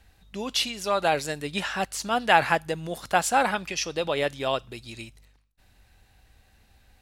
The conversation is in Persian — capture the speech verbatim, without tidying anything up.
دو چیز را در زندگی حتما در حد مختصر هم که شده باید یاد بگیرید.